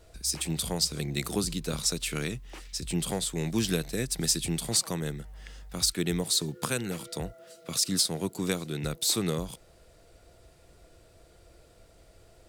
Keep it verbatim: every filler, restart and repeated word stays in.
C'est une trance avec des grosses guitares saturées, c'est une trance où on bouge la tête, mais c'est une trance quand même, parce que les morceaux prennent leur temps, parce qu'ils sont recouverts de nappes sonores.